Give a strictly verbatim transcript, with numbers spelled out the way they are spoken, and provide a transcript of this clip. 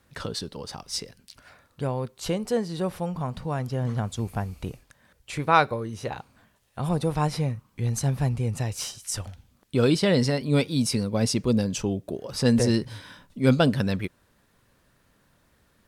课是多少钱？有前阵子就疯狂突然间很想住饭店，去发狗一下，然后我就发现圆山饭店在其中。有一些人现在因为疫情的关系不能出国，甚至原本可能比